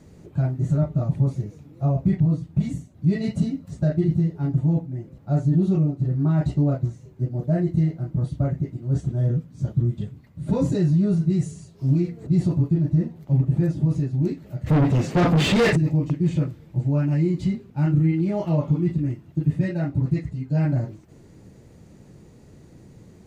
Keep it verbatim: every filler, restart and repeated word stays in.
can disrupt our forces, our people's peace, unity, stability, and development as we resolutely march towards the modernity and prosperity in West Nile sub-region. Forces use this week, this opportunity of Defense Forces Week activities to appreciate the contribution of Wananchi and renew our commitment to defend and protect Ugandans